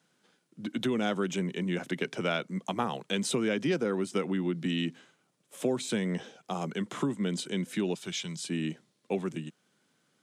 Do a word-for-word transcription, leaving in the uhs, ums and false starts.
do an average and, and you have to get to that amount. And so the idea there was that we would be forcing um, improvements in fuel efficiency over the year.